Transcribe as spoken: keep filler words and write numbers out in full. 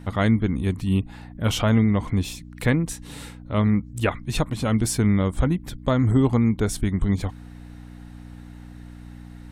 rein, wenn ihr die Erscheinung noch nicht kennt. Ähm, ja, ich habe mich ein bisschen äh, verliebt beim Hören, deswegen bringe ich auch